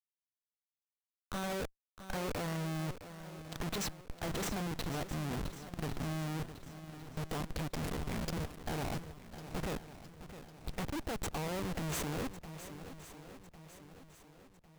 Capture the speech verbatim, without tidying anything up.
I, I, um, I just, I just wanted to let you know that you don't take it for granted at all. Okay, I think that's all I'm going to say.